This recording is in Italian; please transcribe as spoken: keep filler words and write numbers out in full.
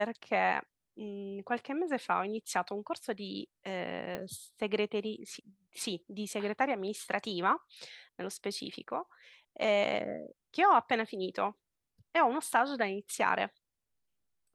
perché mh, qualche mese fa ho iniziato un corso di, eh, segreteri- sì, sì, di segretaria amministrativa, nello specifico, eh, che ho appena finito e ho uno stage da iniziare.